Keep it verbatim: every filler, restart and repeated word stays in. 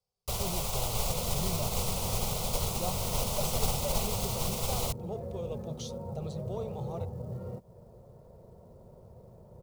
Ja tässä ei nyt mitään loppujen lopuksi tämmöisen voimahar...